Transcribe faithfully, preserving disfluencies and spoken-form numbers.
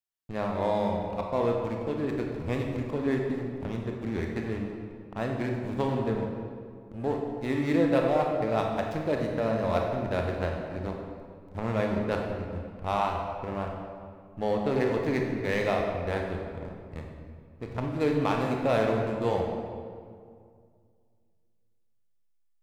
그냥 어 아빠 왜 불이 꺼져 있어? 당연히 불이 꺼져 있지. 방인데 불이 왜 켜져 있지? 아니 그래도 무서운데 뭐, 뭐 이래다가 제가 아침까지 있다가 그냥 왔습니다 회사에. 그래서 잠을 많이 못 잤습니다. 아 그러나 뭐 어떻게 어떻겠습니까? 애가 아픈데 할 수 없어요. 예. 감기가 좀 많으니까 여러분들도